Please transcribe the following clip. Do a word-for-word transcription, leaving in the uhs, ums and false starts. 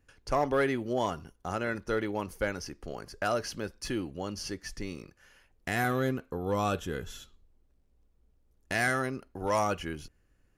Tom Brady, one, one hundred thirty-one fantasy points. Alex Smith, two, one sixteen. Aaron Rodgers. Aaron Rodgers.